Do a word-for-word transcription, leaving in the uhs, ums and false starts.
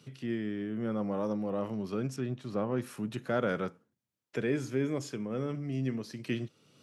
que eu e minha namorada morávamos antes, a gente usava iFood, cara, era três vezes na semana, mínimo, assim, que a gente